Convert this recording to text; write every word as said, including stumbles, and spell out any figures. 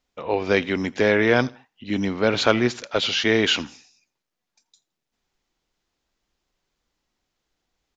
of the Unitarian Universalist Association.